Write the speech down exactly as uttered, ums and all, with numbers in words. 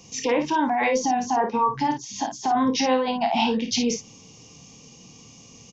escaped from various oversized pockets, some trailing handkerchiefs